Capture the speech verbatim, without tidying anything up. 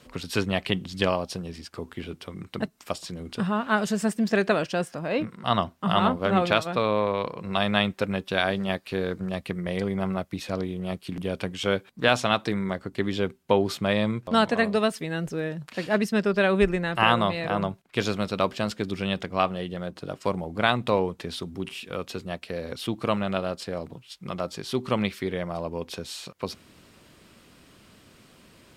akože cez nejaké vzdelávacie neziskovky, že to je fascinujúce. Aha, a že sa s tým stretávaš často, hej? Áno, Aha, áno, veľmi zaujímavé. Často aj na internete, aj nejaké, nejaké maily nám napísali nejakí ľudia, takže ja sa nad tým ako keby, že pousmejem. No a teda kto vás financuje? Tak aby sme to teda uviedli na prvú mieru. Áno, áno. Keďže sme teda občianske združenie, tak hlavne ideme teda formou grantov, tie sú buď cez nejaké súkromné nadácie, alebo nadácie súkromných firiem, alebo cez